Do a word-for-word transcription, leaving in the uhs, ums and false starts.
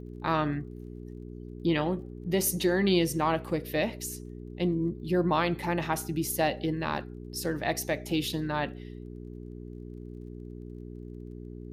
Um, you know, this journey is not a quick fix, and your mind kind of has to be set in that sort of expectation that